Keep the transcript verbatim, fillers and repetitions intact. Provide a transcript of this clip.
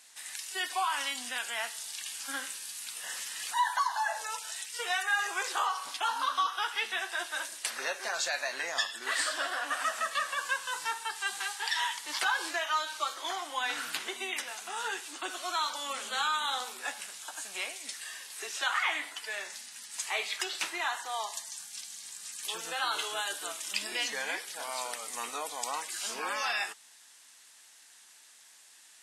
是不安宁的人。天哪，你不说？Brett kanske är väldigt en plus. C'est ça qui dérange pas trop, moi, ici, là. Je suis pas trop dans vos jambes. C'est bien. C'est sharp. Hey, je couche ici à ça. On se met l'endroit, ça. C'est correct. Mandor, ton ventre. Ouais.